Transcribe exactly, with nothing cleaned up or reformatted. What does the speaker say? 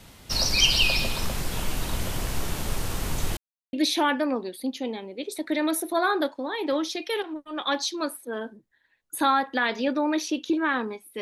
Dışarıdan alıyorsun, hiç önemli değil. İşte kreması falan da kolay da o şeker hamurunu açması saatlerce ya da ona şekil vermesi.